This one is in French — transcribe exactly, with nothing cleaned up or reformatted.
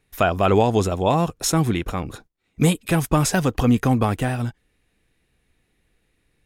faire valoir vos avoirs sans vous les prendre. Mais quand vous pensez à votre premier compte bancaire, là,